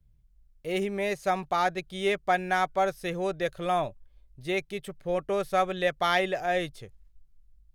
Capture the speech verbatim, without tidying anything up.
एहिमे सम्पादकीय पन्ना पर सेहो देखलहुँ, जे किछु फोटोसभ लेपायल अछि।